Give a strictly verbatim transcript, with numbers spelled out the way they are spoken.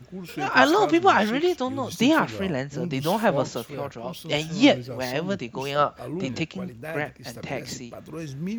A lot of people, I really don't know. They are freelancer. They don't have a secure job, and yet wherever they going out, they taking Grab and taxi.